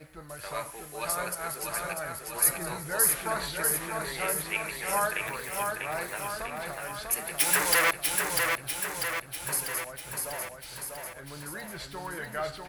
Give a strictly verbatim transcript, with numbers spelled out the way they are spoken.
them myself time after time. It can be very frustrating and sometimes heartbreaking, right? And sometimes, and when you read the story of God's